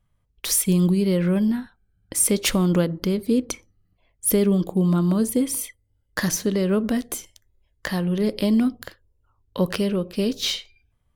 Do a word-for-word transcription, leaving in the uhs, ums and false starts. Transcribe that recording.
Tusingwire Rona, Sechondwa David, Serunkuuma Moses, Kasule Robert, Kalure Enoch, Okero Okech,